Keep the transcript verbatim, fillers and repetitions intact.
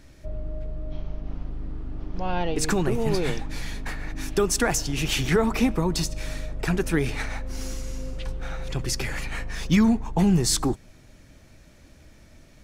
What are it's you cool, doing? Nathan. Don't stress. You're okay, bro. Just count to three. Don't be scared. You own this school.